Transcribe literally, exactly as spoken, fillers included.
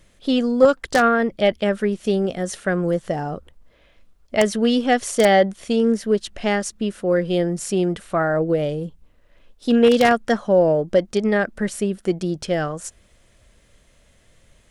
He looked on at everything as from without. As we have said, things which passed before him seemed far away. He made out the whole, but did not perceive the details.